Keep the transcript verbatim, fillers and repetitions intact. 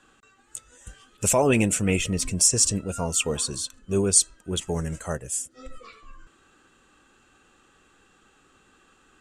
The following information is consistent with all sources. Lewis was born in Cardiff.